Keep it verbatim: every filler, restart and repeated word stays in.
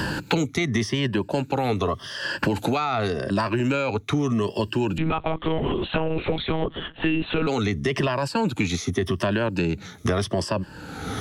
tenter d'essayer de comprendre pourquoi la rumeur tourne autour du Maroc en fonction, c'est selon les déclarations que j'ai citées tout à l'heure des, des responsables.